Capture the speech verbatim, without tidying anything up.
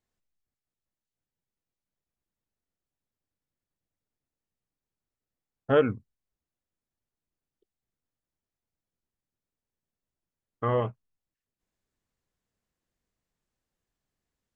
حلو. اه.